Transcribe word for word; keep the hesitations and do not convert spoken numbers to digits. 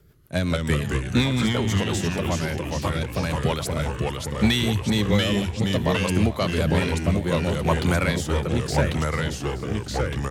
En mä tiedä. Mm, Onko sitten uskollisuutta faneen puolesta? Niin, niin voi olla. Mutta varmasti mukavia, varmasti mukavia, muuttumia reissuja. Miksei?